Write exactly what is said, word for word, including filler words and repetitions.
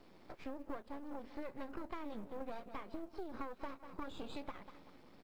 如果詹姆斯能够带领湖人打进季后赛，或许是打